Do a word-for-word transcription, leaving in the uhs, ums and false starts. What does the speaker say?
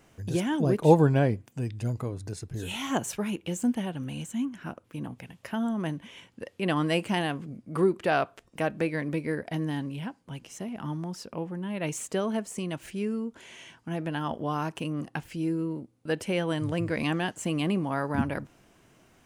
Just yeah. Like which, overnight, the Juncos disappeared. Yes, right. Isn't that amazing? How, you know, going to come and, you know, and they kind of grouped up, got bigger and bigger. And then, yep, like you say, almost overnight. I still have seen a few, when I've been out walking, a few, the tail end lingering. I'm not seeing any more around our